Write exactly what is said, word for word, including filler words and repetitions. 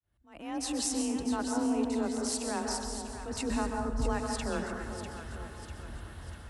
My answer seemed not only to have distressed, but to have perplexed her.